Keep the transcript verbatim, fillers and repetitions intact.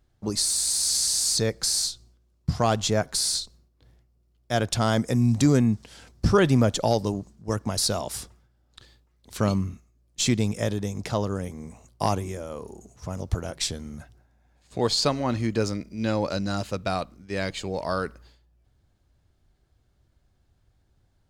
probably six projects at a time and doing pretty much all the work myself, from shooting, editing, coloring, audio, final production. For someone who doesn't know enough about the actual art,